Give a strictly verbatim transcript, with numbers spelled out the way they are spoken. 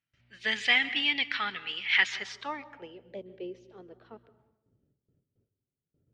The Zambian economy has historically been based on the copper.